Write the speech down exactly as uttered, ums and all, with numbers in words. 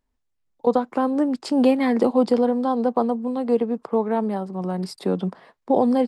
Odaklandığım için genelde hocalarımdan da bana buna göre bir program yazmalarını istiyordum. Bu onlar